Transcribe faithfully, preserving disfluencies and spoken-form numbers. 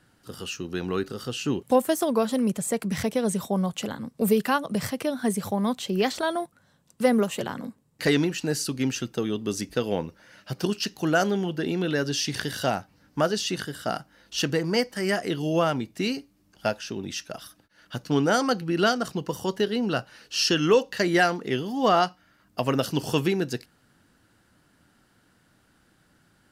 התרחשו והם לא התרחשו. פרופסור גושן מתעסק בחקר הזיכרונות שלנו, ובעיקר בחקר הזיכרונות שיש לנו והם לא שלנו. קיימים שני סוגים של טעויות בזיכרון. הטעות שכולנו מודעים אליה זה שכחה. מה זה שכחה? שבאמת היה אירוע אמיתי, רק שהוא נשכח. התמונה המקבילה אנחנו פחות ערים לה, שלא קיים אירוע, אבל אנחנו חווים את זה.